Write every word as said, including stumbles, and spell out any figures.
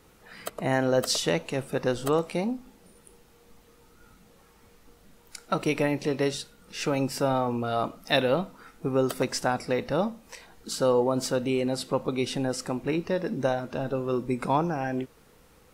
and let's check if it is working. Okay, currently it is showing some uh, error. We will fix that later. So once the D N S propagation is completed, that error will be gone and